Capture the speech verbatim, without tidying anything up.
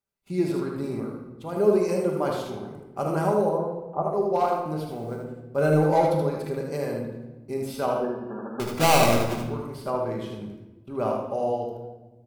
He is a redeemer. So I know the end of my story. I don't know how long, I don't know why in this moment, but I know ultimately it's going to end in salvation. Because God is working salvation throughout all